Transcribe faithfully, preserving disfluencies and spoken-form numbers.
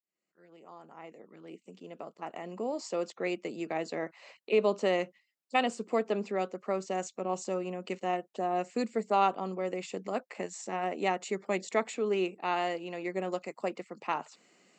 early on either, really thinking about that end goal. So it's great that you guys are able to kind of support them throughout the process, but also, you know, give that uh, food for thought on where they should look. Because, uh, yeah, to your point, structurally, uh, you know, you're going to look at quite different paths.